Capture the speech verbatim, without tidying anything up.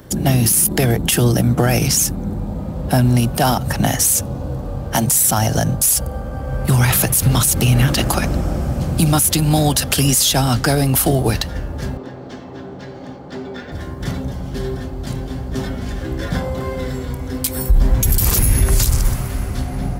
No spiritual embrace, only darkness and silence. Your efforts must be inadequate. You must do more to please Shah going forward.